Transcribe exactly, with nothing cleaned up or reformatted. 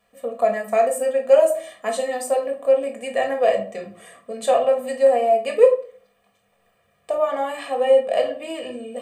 في القناة وفعلي زر الجرس عشان يوصلك كل جديد انا بقدمه، وان شاء الله الفيديو هيعجبك. طبعا اهو يا حبايب قلبي